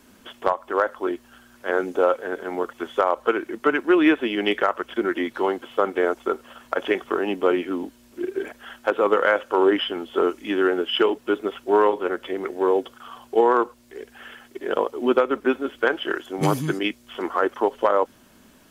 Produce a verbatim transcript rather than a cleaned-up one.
to talk directly and, uh, and and work this out. But it, but it really is a unique opportunity going to Sundance, and I think for anybody who has other aspirations, uh, either in the show business world, entertainment world, or you know, with other business ventures, and mm-hmm. wants to meet some high-profile